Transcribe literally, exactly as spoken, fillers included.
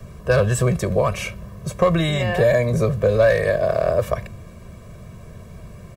that I just went to watch. It's probably yeah. Gangs of Ballet. Uh, fuck.